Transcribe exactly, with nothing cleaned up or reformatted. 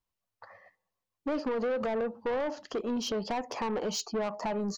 یک مدیر گالوپ گفت که این شرکت کم اشتیاق ترین